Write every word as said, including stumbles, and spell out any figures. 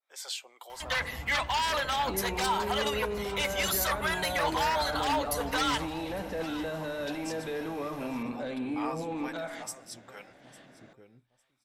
ist es schon großartig. You're all in all to God. Hallelujah. If you surrender your all in all to God. Zu können.